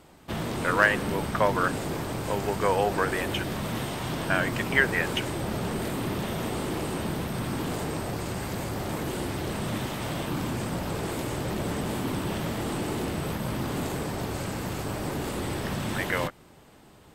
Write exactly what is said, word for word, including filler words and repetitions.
The rain will cover, or will go over the engine. Now you can hear the engine.